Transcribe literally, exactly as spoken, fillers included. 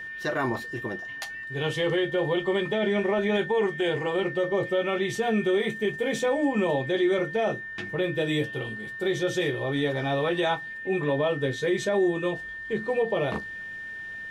cerramos el comentario. Gracias, Beto. Fue el comentario en Radio Deportes. Roberto Acosta analizando este tres a uno de Libertad frente a Die Strongest. tres a cero había ganado allá, un global de seis a uno. Es como para